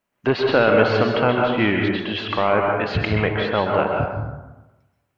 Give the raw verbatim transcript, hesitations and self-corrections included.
This term is sometimes used to describe ischemic cell death.